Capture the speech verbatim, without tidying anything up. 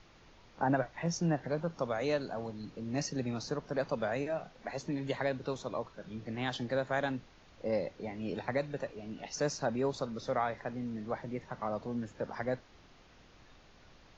انا بحس ان الحاجات الطبيعيه او ال- الناس اللي بيمثلوا بطريقه طبيعيه، بحس ان دي حاجات بتوصل اكتر. يمكن هي عشان كده فعلا آه، يعني الحاجات بتا... يعني احساسها بيوصل بسرعه، يخلي ان الواحد يضحك على طول، مش بتبقى حاجات